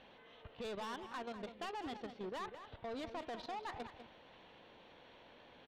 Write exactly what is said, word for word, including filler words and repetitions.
que van a donde está la necesidad. Hoy esa persona